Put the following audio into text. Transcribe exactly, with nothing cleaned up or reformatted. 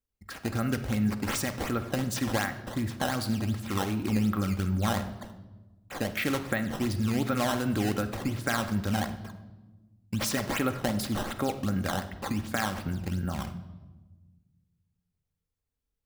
It underpins the Sexual Offences Act two thousand three in England and Wales. Sexual Offences Northern Ireland Order two thousand eight. The Sexual Offences Scotland Act two thousand nine.